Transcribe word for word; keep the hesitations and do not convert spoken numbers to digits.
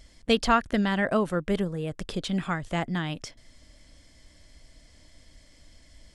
They talked the matter over bitterly at the kitchen hearth that night.